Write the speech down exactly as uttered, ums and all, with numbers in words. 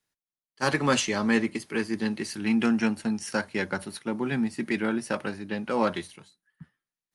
დადგმაში ამერიკის პრეზიდენტის ლინდონ ჯონსონის სახეა გაცოცხლებული მისი პირველი საპრეზიდენტო ვადის დროს.